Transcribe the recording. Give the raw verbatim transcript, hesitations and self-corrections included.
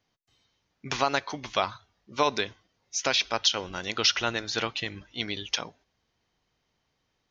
Bwana kubwa, wody! Staś patrzał na niego szklanym wzrokiem i milczał.